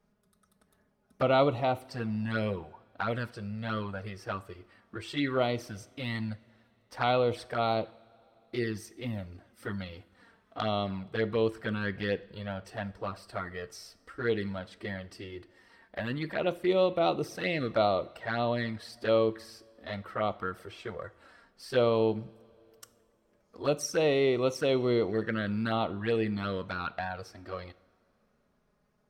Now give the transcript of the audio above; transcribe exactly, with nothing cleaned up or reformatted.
But I would have to know. I would have to know that he's healthy. Rashee Rice is in. Tyler Scott is in for me. Um, they're both going to get, you know, ten-plus targets, pretty much guaranteed. And then you got to feel about the same about Cowing, Stokes, and Cropper for sure. So let's say let's say we're, we're going to not really know about Addison going in.